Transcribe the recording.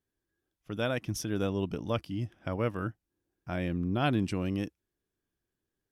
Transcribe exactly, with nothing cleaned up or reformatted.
For that, I consider that a little bit lucky. However, I am not enjoying it